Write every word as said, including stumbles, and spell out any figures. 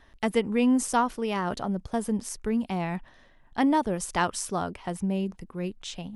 as it rings softly out on the pleasant spring air, another stout slug has made the great chain.